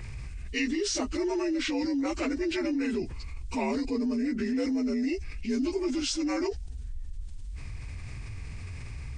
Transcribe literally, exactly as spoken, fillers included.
ఇది సక్రమమైన షోరూమ్ లా కనిపించడం లేదు. కారు కొనమని డీలర్ మనల్ని ఎందుకు బెదిరిస్తున్నాడు?